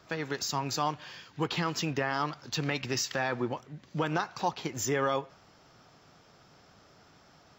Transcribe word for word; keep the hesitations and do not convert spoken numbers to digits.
favourite songs on. We're counting down to make this fair. We want, when that clock hits zero,